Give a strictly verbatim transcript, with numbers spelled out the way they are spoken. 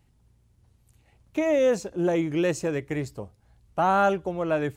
¿Qué es la Iglesia de Cristo? Tal como la define